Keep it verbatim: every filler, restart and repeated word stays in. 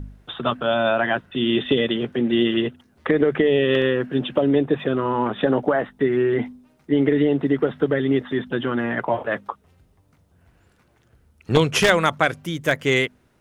da ragazzi seri, quindi credo che principalmente siano, siano questi gli ingredienti di questo bel inizio di stagione. Ecco. Non c'è una partita che